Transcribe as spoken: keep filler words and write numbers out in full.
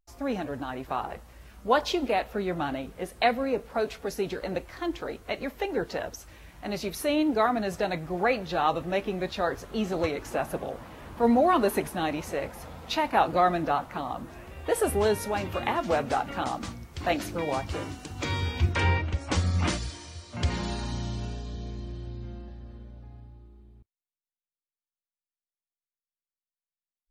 three hundred ninety-five dollars. What you get for your money is every approach procedure in the country at your fingertips. And as you've seen, Garmin has done a great job of making the charts easily accessible. For more on the six ninety-six, check out Garmin dot com. This is Liz Swain for AvWeb dot com. Thanks for watching.